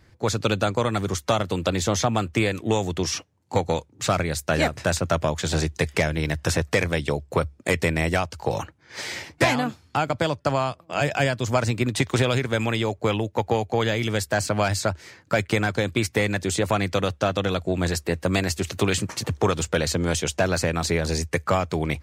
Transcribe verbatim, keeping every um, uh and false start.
kun se todetaan koronavirustartunta, niin se on saman tien luovutus koko sarjasta. Jep. Ja tässä tapauksessa sitten käy niin, että se terve joukkue etenee jatkoon. Tämä on, on aika pelottava aj- ajatus, varsinkin nyt sitten, kun siellä on hirveän moni joukkue, Lukko, K K ja Ilves tässä vaiheessa kaikkien aikojen pisteennätys, ja fanit odottaa todella kuumeisesti, että menestystä tulisi nyt sitten pudotuspeleissä myös, jos tällaiseen asiaan se sitten kaatuu, niin